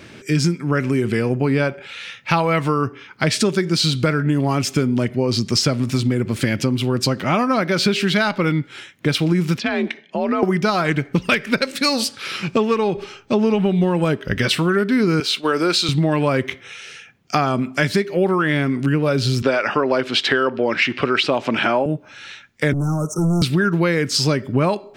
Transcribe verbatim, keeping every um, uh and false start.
isn't readily available yet. However, I still think this is better nuanced than like, what was it? The Seventh is made up of phantoms, where it's like, I don't know, I guess history's happening. Guess we'll leave the tank. Oh no, we died. Like that feels a little, a little bit more like, I guess we're going to do this, where this is more like, um, I think older Anne realizes that her life is terrible and she put herself in hell. And now it's in this weird way. It's like, well,